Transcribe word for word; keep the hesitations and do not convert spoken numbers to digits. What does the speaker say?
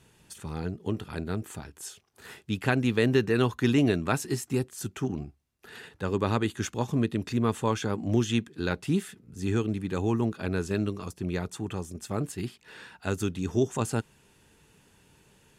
Nordrhein-Westfalen und Rheinland-Pfalz. Wie kann die Wende dennoch gelingen? Was ist jetzt zu tun? Darüber habe ich gesprochen mit dem Klimaforscher Mujib Latif. Sie hören die Wiederholung einer Sendung aus dem Jahr zweitausendzwanzig, also die Hochwasser